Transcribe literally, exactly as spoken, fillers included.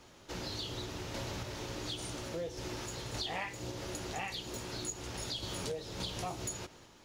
Chris. Ah. Ah. Chris. Come.